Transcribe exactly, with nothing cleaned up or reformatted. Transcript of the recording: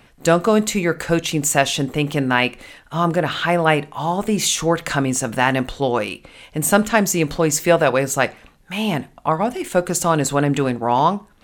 Don't go into your coaching session thinking like, oh, I'm going to highlight all these shortcomings of that employee. And sometimes the employees feel that way. It's like, man, are all they focused on is what I'm doing wrong?